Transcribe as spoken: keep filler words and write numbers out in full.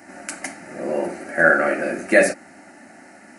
A little paranoid, I guess.